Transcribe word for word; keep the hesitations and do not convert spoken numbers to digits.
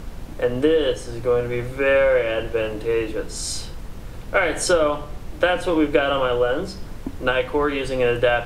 And this is going to be very advantageous. Alright, so that's what we've got on my lens. Nikkor using an adapter.